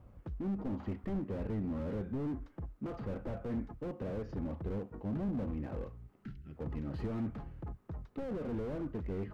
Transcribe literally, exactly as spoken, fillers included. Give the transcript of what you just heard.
Un consistente ritmo de Red Bull, Max Verstappen otra vez se mostró como un dominador. A continuación, todo lo relevante que dejó